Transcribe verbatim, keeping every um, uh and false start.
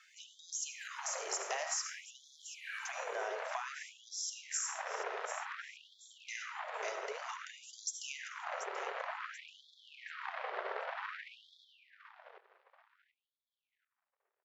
is S three nine five six. And date of birth is